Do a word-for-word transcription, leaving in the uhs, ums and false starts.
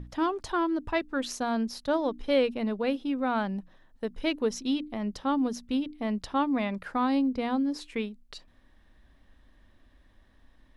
Tom Tom the piper's son stole a pig, and away he run. The pig was eat, and Tom was beat, and Tom ran crying down the street.